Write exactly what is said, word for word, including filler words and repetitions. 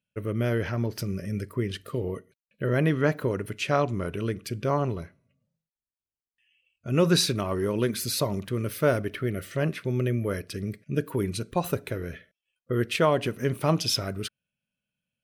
of a Mary Hamilton in the Queen's Court, nor any record of a child murder linked to Darnley. Another scenario links the song to an affair between a French woman in waiting and the Queen's apothecary, where a charge of infanticide was